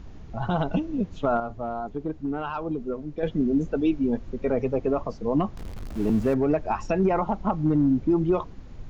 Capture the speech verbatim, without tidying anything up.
ف- ففكره ان انا احول لفودافون كاش من انستا باي دي فكره كده كده خسرانه، لان زي بقول لك احسن لي اروح اسحب من بي ام بي